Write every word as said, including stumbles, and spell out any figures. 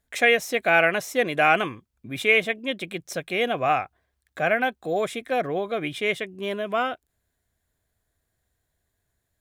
क्षयस्य कारणस्य निदानं विशेषज्ञचिकित्सकेन वा कर्णकोशिकरोगविशेषज्ञेन वा